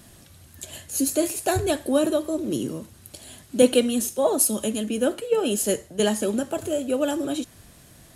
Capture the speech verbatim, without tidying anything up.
Si ustedes están de acuerdo conmigo de que mi esposo, en el video que yo hice de la segunda parte de yo volando una chicha,